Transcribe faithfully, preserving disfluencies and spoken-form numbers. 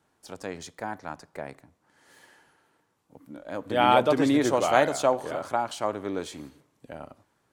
strategische kaart laten kijken. Op, op de, ja, op de manier zoals wij dat zou, ja. graag zouden willen zien. Ja.